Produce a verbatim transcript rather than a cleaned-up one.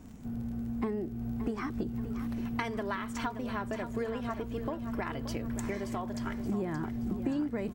and be happy. Be happy. And the last healthy habit of really happy people, gratitude. I hear this all the time. Yeah, being grateful.